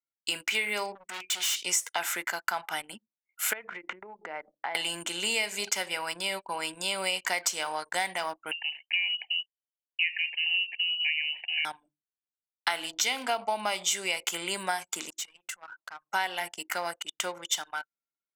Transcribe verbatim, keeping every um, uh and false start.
Imperial British East Africa Company, Frederick Lugard aliingilia vita vya wenyewe kwa wenyewe kati ya Waganda wa alijenga boma juu ya kilima kilichoitwa Kampala kikawa kitovu cha